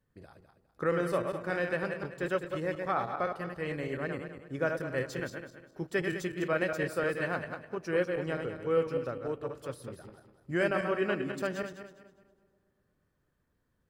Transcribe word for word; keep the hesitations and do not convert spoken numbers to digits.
그러면서 북한에 대한 국제적 비핵화 압박 캠페인의 일환인 이 같은 배치는 국제규칙 기반의 질서에 대한 호주의 공약을 보여준다고 덧붙였습니다. 유엔 안보리는 이천십